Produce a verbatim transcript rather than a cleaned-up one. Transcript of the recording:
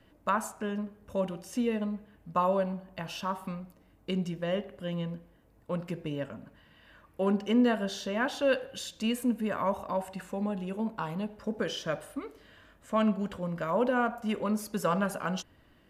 basteln, produzieren, bauen, erschaffen, in die Welt bringen und gebären. Und in der Recherche stießen wir auch auf die Formulierung eine Puppe schöpfen von Gudrun Gauder, die uns besonders anspricht.